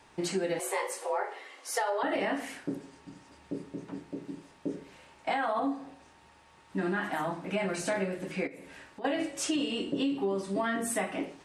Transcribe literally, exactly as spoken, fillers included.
intuitive sense for. So what if L, no not L, again we're starting with the period. What if T equals one second?